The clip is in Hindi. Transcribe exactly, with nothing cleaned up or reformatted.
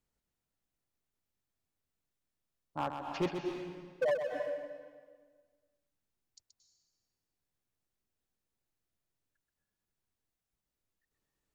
हाँ फिर